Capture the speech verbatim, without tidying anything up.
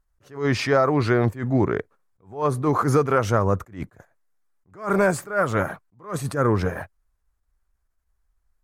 размахивающие оружием фигуры. Воздух задрожал от крика. «Горная стража! Бросить оружие!»